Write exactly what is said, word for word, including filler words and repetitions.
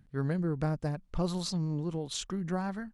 You remember about that puzzlesome little screwdriver?